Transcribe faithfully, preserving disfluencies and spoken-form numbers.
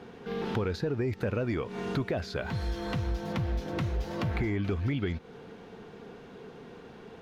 Por hacer de esta radio tu casa. Que el dos mil veinte